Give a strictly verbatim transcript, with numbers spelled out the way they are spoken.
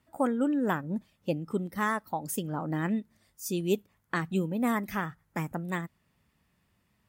คนรุ่นหลังเห็นคุณค่าของสิ่งเหล่านั้นชีวิตอาจอยู่ไม่นานค่ะแต่ตำนาน